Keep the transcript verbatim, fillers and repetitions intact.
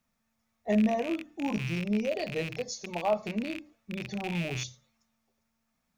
Amaru ur d-yenni ara d anta-tt temɣart-nni n tewemmust.